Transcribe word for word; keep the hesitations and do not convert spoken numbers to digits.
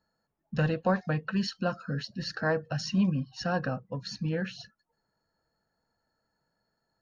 The report by Chris Blackhurst described a seamy saga of smears.